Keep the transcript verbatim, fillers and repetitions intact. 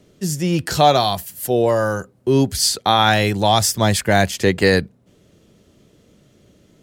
is the cutoff for, oops, I lost my scratch ticket?